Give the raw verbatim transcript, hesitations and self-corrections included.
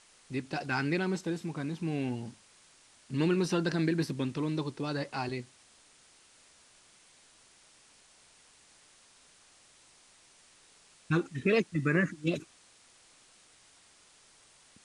دي بتاع ده عندنا مستر اسمه كان اسمه. المهم المستر ده كان بيلبس البنطلون ده كنت بقعد اهق عليه. لا، ده كانت البنات.